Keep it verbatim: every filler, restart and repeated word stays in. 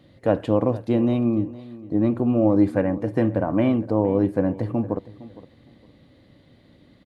cachorros tienen, tienen como diferentes temperamentos o diferentes comportamientos.